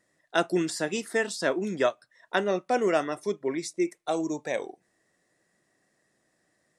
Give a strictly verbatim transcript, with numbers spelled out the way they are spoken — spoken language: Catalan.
Aconseguí fer-se un lloc en el panorama futbolístic europeu.